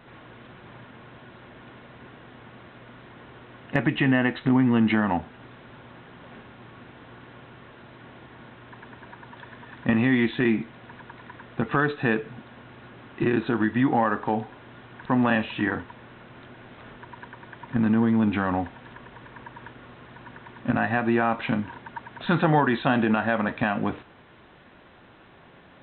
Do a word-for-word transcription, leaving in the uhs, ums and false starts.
Epigenetics New England Journal. And here you see the first hit is a review article from last year in the New England Journal. And I have the option, since I'm already signed in, I have an account with